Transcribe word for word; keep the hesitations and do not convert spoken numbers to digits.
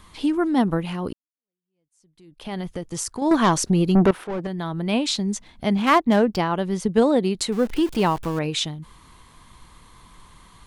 He remembered how he had subdued Kenneth at the schoolhouse meeting before the nominations and had no doubt of his ability to repeat the operation.